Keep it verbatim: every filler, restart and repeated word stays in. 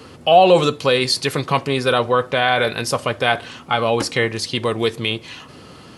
all over the place, different companies that I've worked at and, and stuff like that. I've always carried this keyboard with me.